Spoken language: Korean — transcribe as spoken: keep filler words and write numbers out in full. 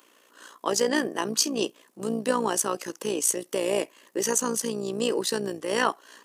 어제는 남친이 문병 와서 곁에 있을 때 의사 선생님이 오셨는데요.